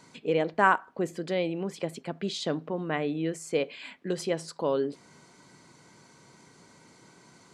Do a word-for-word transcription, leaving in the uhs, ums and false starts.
In realtà questo genere di musica si capisce un po' meglio se lo si ascolta